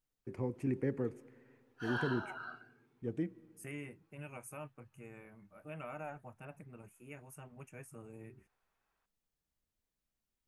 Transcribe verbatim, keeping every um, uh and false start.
Red Hot Chili Peppers, me gusta mucho. ¿Y a ti? Sí, tienes razón, porque, bueno, ahora como están las tecnologías, usan mucho eso de